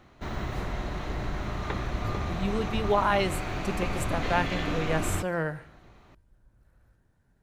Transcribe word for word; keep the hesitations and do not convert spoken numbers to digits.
You would be wise to take a step back and go, yes, sir.